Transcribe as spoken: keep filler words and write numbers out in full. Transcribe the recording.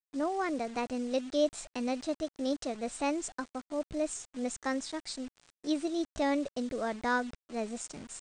No wonder that in Lydgate's energetic nature the sense of a hopeless misconstruction easily turned into a dogged resistance.